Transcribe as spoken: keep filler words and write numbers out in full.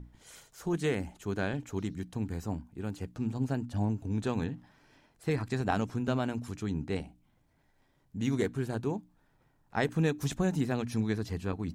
소재, 조달, 조립, 유통, 배송 이런 제품 생산 정원 공정을 세계 각지에서 나눠 분담하는 구조인데 미국 애플사도 아이폰의 구십 퍼센트 이상을 중국에서 제조하고